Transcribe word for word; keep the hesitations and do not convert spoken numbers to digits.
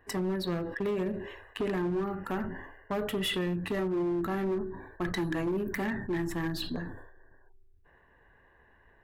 Mwezi wa Aprili kila mwaka watu husherehekea muungano wa Tanganyika na Zanzibar.